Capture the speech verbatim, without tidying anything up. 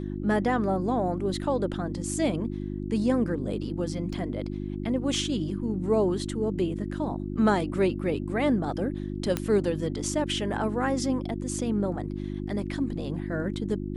Madame Lalande was called upon to sing, the younger lady was intended, and it was she who rose to obey the call. My great-great-grandmother, to further the deception, arising at the same moment, and accompanying her to the